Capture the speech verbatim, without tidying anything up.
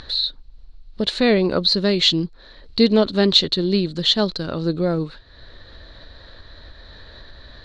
but fearing observation, did not venture to leave the shelter of the grove.